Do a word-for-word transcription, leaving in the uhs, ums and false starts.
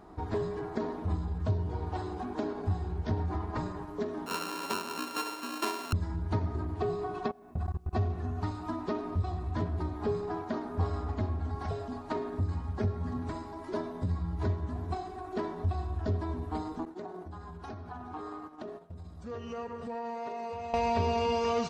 La paz